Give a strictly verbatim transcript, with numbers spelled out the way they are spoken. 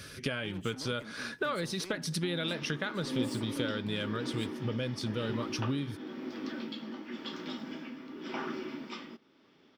game. But uh, no, it's expected to be an electric atmosphere, to be fair, in the Emirates, with momentum very much with